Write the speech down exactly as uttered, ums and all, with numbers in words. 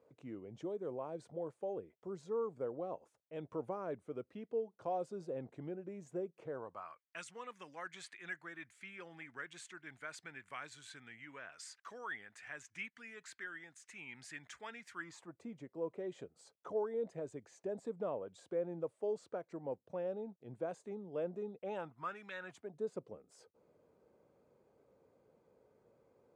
you enjoy their lives more fully, preserve their wealth, and provide for the people, causes, and communities they care about. As one of the largest integrated fee-only registered investment advisors in the U S, Corient has deeply experienced teams in twenty-three strategic locations. Corient has extensive knowledge spanning the full spectrum of planning, investing, lending, and money management disciplines.